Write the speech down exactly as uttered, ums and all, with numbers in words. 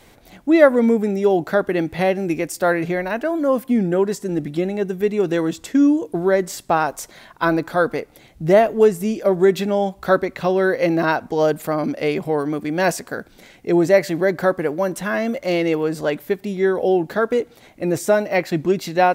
We are removing the old carpet and padding to get started here, and I don't know if you noticed in the beginning of the video there was two red spots on the carpet. That was the original carpet color and not blood from a horror movie massacre. It was actually red carpet at one time, and it was like fifty year old carpet, and the sun actually bleached it out